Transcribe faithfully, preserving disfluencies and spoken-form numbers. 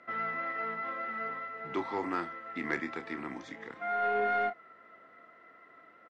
Duchovná i meditatívna muzika.